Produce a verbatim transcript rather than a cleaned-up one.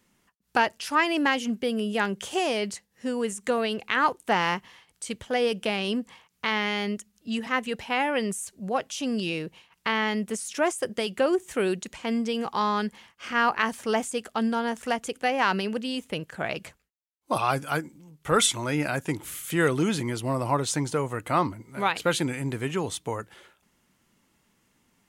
But try and imagine being a young kid who is going out there to play a game and you have your parents watching you and the stress that they go through depending on how athletic or non-athletic they are. I mean, what do you think, Craig? Well, I, I personally, I think fear of losing is one of the hardest things to overcome, right. especially in an individual sport.